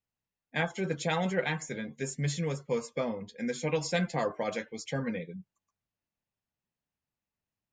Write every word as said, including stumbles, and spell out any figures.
After the Challenger accident, this mission was postponed, and the Shuttle Centaur project was terminated.